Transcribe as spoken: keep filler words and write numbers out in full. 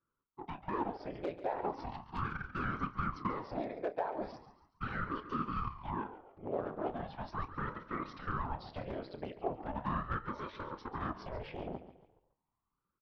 Warner Brothers was like one of the first Hollywood studios to be open about their position to the answer machine.